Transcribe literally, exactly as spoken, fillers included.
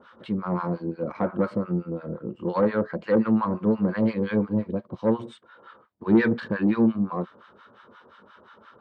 أنتِ مع ال حد مثلًا صغير هتلاقي إن هُم عندهم مناهج غير مناهج الأكل خالص، وهي بتخلّيهم